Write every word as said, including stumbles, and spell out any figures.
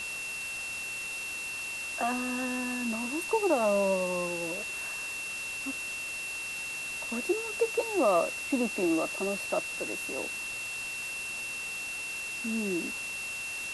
あー、どこだろう。個人的にはフィリピンは楽しかったですよ。うん。